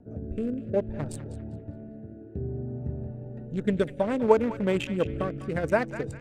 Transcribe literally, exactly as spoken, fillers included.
a PIN or password. You can define what information your proxy has access to.